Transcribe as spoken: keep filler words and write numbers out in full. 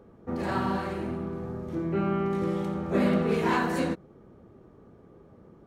Die when we have to.